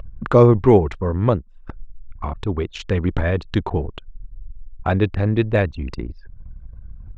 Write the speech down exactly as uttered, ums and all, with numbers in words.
go abroad for a month, after which they repaired to court and attended their duties.